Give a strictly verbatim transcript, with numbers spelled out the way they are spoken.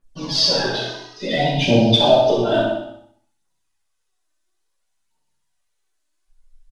and said, the angel told the men,